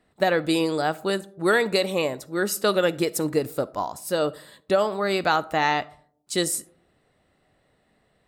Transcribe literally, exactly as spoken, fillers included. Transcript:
that are being left with, we're in good hands. We're still going to get some good football. So don't worry about that. Just